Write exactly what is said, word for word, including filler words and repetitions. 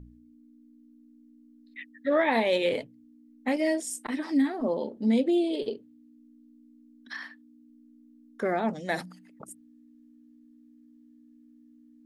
Right. I guess I don't know. Maybe girl, I don't know.